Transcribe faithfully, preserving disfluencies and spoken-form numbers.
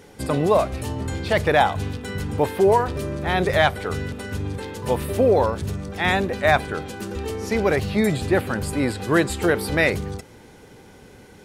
Some look. Check it out. Before and after. Before and after. See what a huge difference these grid strips make.